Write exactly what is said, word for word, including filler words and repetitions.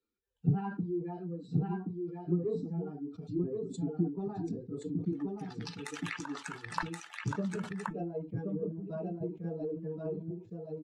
रातिएगा रातिएगा त्यसका लागि खटिरहेको छ त्यो कला क्षेत्र त्यो कला क्षेत्रको भूकम्प पीडितका लागि काम गर्नु बाह्र तारिकका लागि बाह्र पुगका लागि